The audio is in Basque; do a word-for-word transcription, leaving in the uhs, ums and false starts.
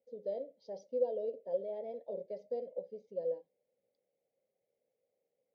zuten saskibaloi taldearen aurkezpen ofiziala.